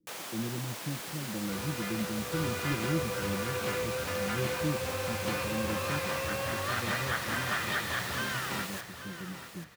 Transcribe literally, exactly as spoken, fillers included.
Un élément central dans la vie de Ben Johnson est aussi rose pour la boîte parce que noter quand il y a une recette, c'est tout d'abord vraiment pour la